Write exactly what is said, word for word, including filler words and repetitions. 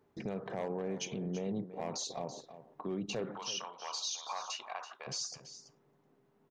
Signal coverage in many parts of Greater Bussorah was spotty at best.